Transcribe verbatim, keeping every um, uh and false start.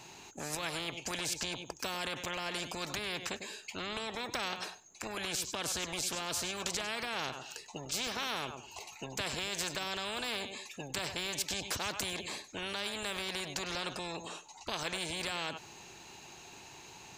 वहीं पुलिस की कार्यप्रणाली को देख लोगों का पुलिस पर से विश्वास ही उठ जाएगा। जी हाँ, दहेज दानवों ने दहेज की खातिर नई नवेली दुल्हन को पहली ही रात